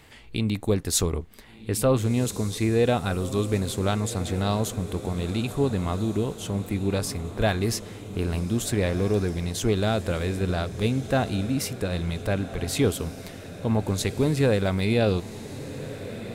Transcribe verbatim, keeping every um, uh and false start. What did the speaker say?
indicó el Tesoro. Estados Unidos considera a los dos venezolanos sancionados junto con el hijo de Maduro son figuras centrales en la industria del oro de Venezuela a través de la venta ilícita del metal precioso. Como consecuencia de la medida